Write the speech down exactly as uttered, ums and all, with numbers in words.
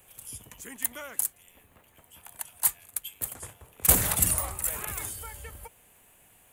Changing back.